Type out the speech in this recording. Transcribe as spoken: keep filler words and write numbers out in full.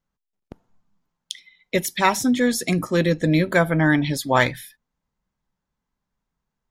Its passengers included the new governor and his wife.